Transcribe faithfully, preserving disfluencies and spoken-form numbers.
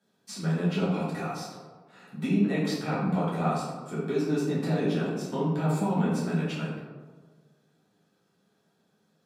Manager Podcast, dem Expertenpodcast für Business Intelligence und Performance Management.